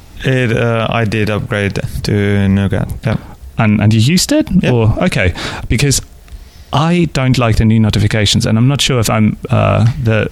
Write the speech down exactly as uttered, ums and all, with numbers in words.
It, uh, I did upgrade to Nougat. Yeah. And and you used it? Yep. Or okay, because I don't like the new notifications, and I'm not sure if I'm uh, the